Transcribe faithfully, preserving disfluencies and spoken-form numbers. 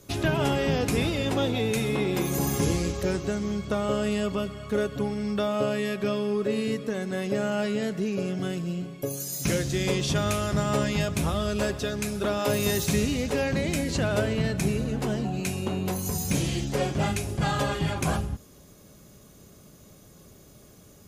एकदन्ताय वक्रतुण्डाय गौरीतनयाय धीमहि गजेशानाय भालचन्द्राय श्रीगणेशाय धीमहि।